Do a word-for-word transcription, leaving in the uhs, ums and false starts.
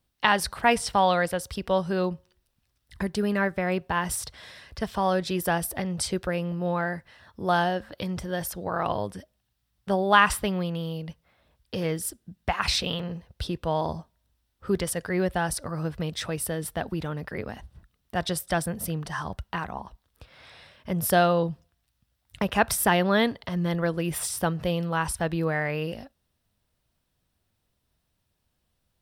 as Christ followers, as people who are doing our very best to follow Jesus and to bring more love into this world, the last thing we need is bashing people who disagree with us or who have made choices that we don't agree with. That just doesn't seem to help at all. And so I kept silent and then released something last February